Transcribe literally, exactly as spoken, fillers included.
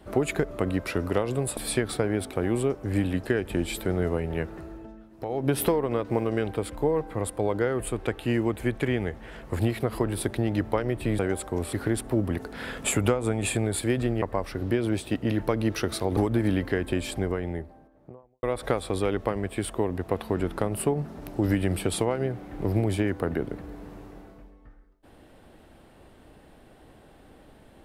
Почка погибших граждан всех Советского Союза в Великой Отечественной войне. По обе стороны от монумента «Скорбь» располагаются такие вот витрины. В них находятся книги памяти Советского республик. Сюда занесены сведения о попавших без вести или погибших солдат в годы Великой Отечественной войны. Рассказ о зале памяти и скорби подходит к концу. Увидимся с вами в Музее Победы.